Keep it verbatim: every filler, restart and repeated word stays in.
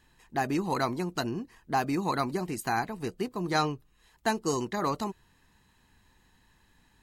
đại biểu Hội đồng dân tỉnh, đại biểu Hội đồng dân thị xã trong việc tiếp công dân, tăng cường trao đổi thông